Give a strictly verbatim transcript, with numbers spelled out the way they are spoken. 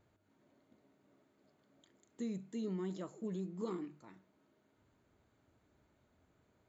ты ты моя хулиганка